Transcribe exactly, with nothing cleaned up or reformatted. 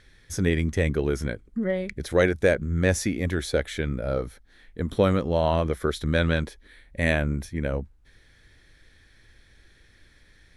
Fascinating tangle, isn't it? Right. It's right at that messy intersection of employment law, the First Amendment, and, you know,